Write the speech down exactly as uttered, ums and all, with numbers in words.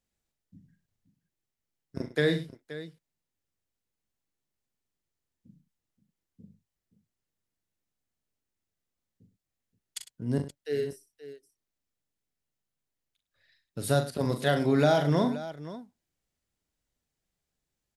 Ok, ok. Ne- Este, o sea, como triangular, ¿no?